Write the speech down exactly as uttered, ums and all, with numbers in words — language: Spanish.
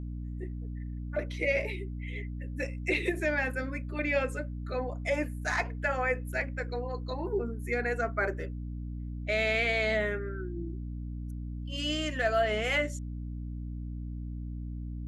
Porque se, se me hace muy curioso cómo, exacto, exacto, cómo, cómo funciona esa parte. Em, y luego de eso,